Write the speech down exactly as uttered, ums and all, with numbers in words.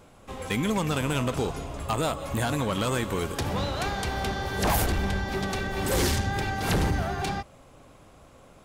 നിങ്ങൾ വന്നിറങ്ങണ കണ്ടപ്പോ അതാ ഞാനങ്ങ് വല്ലാതായി പോയത്.